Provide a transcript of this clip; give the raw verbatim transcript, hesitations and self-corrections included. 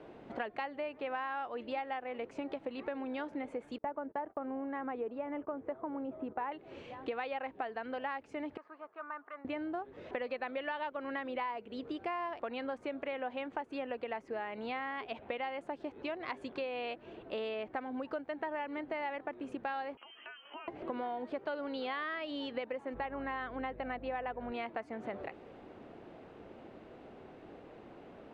Nuestro alcalde que va hoy día a la reelección, que es Felipe Muñoz, necesita contar con una mayoría en el Consejo Municipal que vaya respaldando las acciones que su gestión va emprendiendo, pero que también lo haga con una mirada crítica, poniendo siempre los énfasis en lo que la ciudadanía espera de esa gestión. Así que eh, estamos muy contentas realmente de haber participado de esto como un gesto de unidad y de presentar una, una alternativa a la comunidad de Estación Central.